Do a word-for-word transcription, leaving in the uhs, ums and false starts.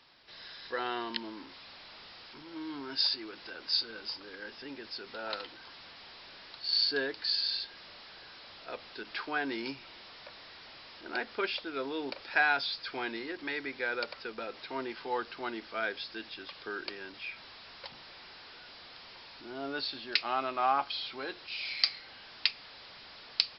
from, um, let's see what that says there. I think it's about six up to twenty. And I pushed it a little past twenty. It maybe got up to about twenty-four, twenty-five stitches per inch. Now this is your on and off switch.